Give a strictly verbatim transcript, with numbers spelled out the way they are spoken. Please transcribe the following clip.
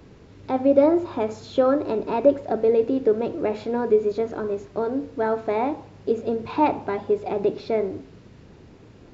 evidence has shown an addict's ability to make rational decisions on his own welfare is impaired by his addiction